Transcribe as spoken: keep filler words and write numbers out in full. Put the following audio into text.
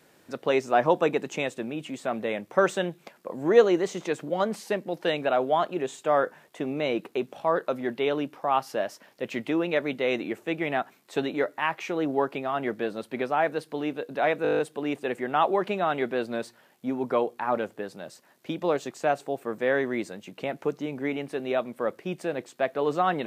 of places. I hope I get the chance to meet you someday in person, but really this is just one simple thing that I want you to start to make a part of your daily process that you're doing every day, that you're figuring out, so that you're actually working on your business, because I have this belief I have this belief that if you're not working on your business, you will go out of business. People are successful for very reasons. You can't put the ingredients in the oven for a pizza and expect a lasagna